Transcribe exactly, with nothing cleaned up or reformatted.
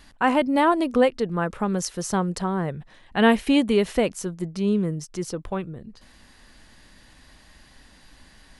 I had now neglected my promise for some time, and I feared the effects of the demon's disappointment.